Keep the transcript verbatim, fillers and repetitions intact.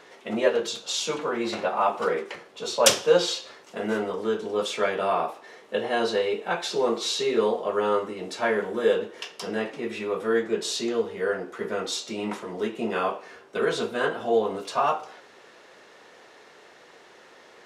and yet it's super easy to operate. Just like this, and then the lid lifts right off. It has an excellent seal around the entire lid, and that gives you a very good seal here and prevents steam from leaking out. There is a vent hole in the top.